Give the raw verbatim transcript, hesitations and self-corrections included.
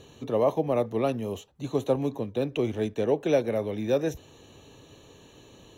El trabajo, Marat Bolaños dijo estar muy contento y reiteró que la gradualidad es